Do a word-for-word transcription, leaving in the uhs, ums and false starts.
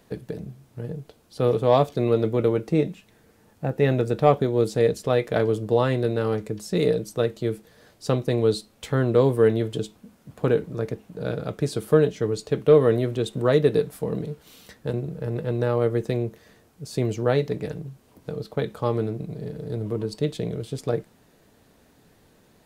they've been, right? So, so often when the Buddha would teach, at the end of the talk, people would say, it's like I was blind and now I could see. It's like you've something was turned over and you've just put it, like a, a piece of furniture was tipped over and you've just righted it for me. And, and, and now everything seems right again. That was quite common in, in the Buddha's teaching. It was just like,